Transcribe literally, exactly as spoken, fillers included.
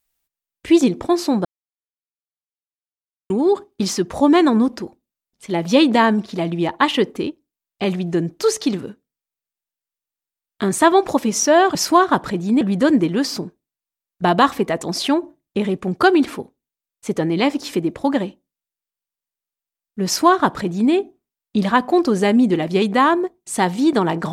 Puis il prend son bain. Un jour, il se promène en auto. C'est la vieille dame qui la lui a achetée. Elle lui donne tout ce qu'il veut. Un savant professeur, le soir après dîner, lui donne des leçons. Babar fait attention et répond comme il faut. C'est un élève qui fait des progrès. Le soir après dîner, il raconte aux amis de la vieille dame sa vie dans la grande